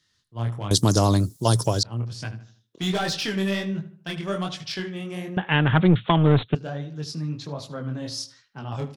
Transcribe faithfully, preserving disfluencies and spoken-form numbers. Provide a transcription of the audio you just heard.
Likewise, my darling. Likewise, one hundred percent. For you guys tuning in, thank you very much for tuning in and having fun with us today, listening to us reminisce. And I hope